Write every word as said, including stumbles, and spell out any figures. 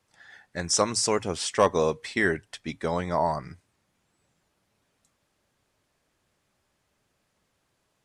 And some sort of struggle appeared to be going on.